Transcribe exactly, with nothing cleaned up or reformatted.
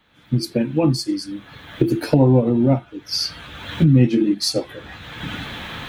He spent one season with the Colorado Rapids in Major League Soccer.